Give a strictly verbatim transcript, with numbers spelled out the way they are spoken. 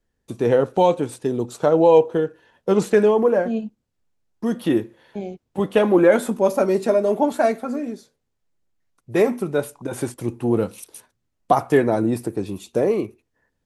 Você tem Harry Potter, você tem Luke Skywalker. Eu não citei nenhuma mulher. É, Por quê? é. Porque a mulher, supostamente, ela não consegue fazer isso. Dentro des- dessa estrutura paternalista que a gente tem,